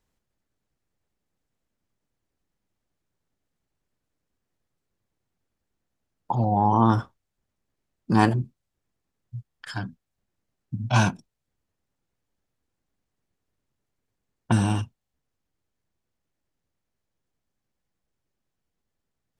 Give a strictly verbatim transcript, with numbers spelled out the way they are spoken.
อ๋องั้นครับอ่าอ่า